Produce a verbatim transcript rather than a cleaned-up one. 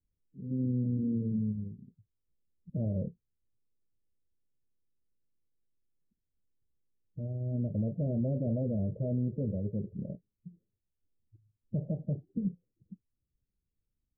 うーん。はい。ああ、なんかまた、まだまだターニングポイントありそうですね。